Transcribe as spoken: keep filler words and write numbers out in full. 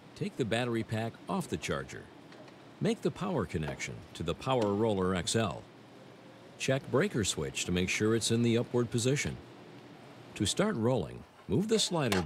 Take the battery pack off the charger. Make the power connection to the Power Roller X L. Check breaker switch to make sure it's in the upward position. To start rolling, move the slider